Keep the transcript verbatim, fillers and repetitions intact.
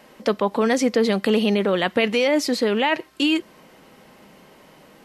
topó con una situación que le generó la pérdida de su celular y